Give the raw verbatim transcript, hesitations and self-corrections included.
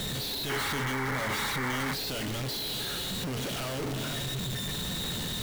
stick figure of three segments without